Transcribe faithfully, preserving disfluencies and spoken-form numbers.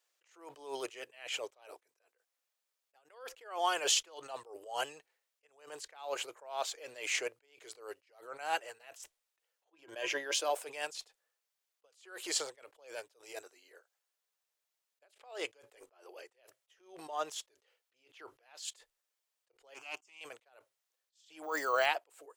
true blue, legit national title contender. Now, North Carolina is still number one in women's college lacrosse, and they should be because they're a juggernaut, and that's who you measure yourself against. But Syracuse isn't going to play them until the end of the year. That's probably a good thing, by the way, to have two months to be at your best, to play that team and kind of see where you're at before